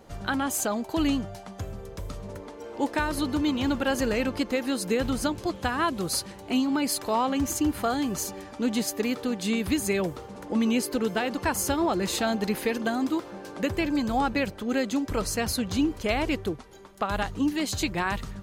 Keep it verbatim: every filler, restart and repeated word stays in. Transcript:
A Nação Colim. O caso do menino brasileiro que teve os dedos amputados em uma escola em Sinfãs, no distrito de Viseu. O ministro da Educação, Alexandre Fernando, determinou a abertura de um processo de inquérito para investigar